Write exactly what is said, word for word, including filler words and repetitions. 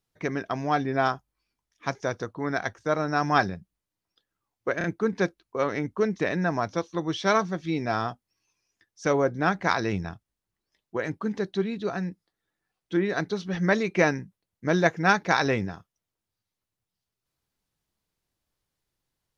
من أموالنا حتى تكون أكثرنا مالا، وإن كنت وإن كنت إنما تطلب الشرف فينا سودناك علينا، وإن كنت تريد أن تريد أن تصبح ملكا ملكناك علينا.